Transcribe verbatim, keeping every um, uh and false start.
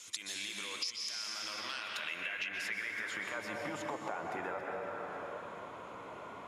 Nel libro Città a mano armata, le indagini segrete sui casi più scottanti della